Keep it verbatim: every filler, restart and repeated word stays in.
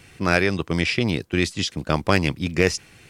на аренду помещений туристическим компаниям и гостям.